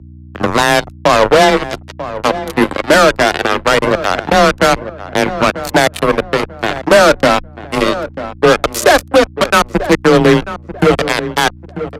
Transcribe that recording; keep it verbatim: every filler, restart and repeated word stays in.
the land far away, up to America, and I'm writing about America, and what Snacks Limited in America is we're obsessed with, but not particularly good at.